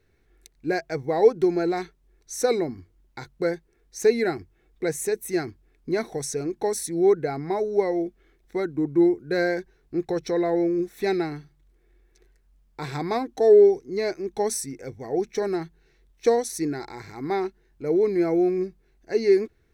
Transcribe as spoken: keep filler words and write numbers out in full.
Le eʋawo dome la, Selom, Akpe, Seiram kple Setiram nye xɔse ŋkɔ siwo ɖea mawuawo ƒe ɖoɖo ɖe ŋkɔtsɔlawo ŋu fiana. Ahamaŋkɔwo nye ŋkɔ si eʋawo tsɔna tsɔ sina ahama le wo nɔewo ŋu, eye